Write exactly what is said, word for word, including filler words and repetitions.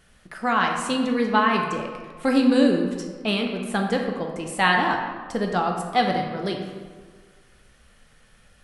cry seemed to revive Dick, for he moved, and with some difficulty sat up, to the dog's evident relief.